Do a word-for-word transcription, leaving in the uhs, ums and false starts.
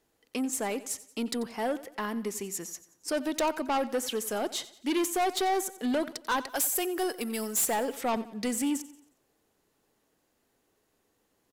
insights into health and diseases. So if we talk about this research, the researchers looked at a single immune cell from disease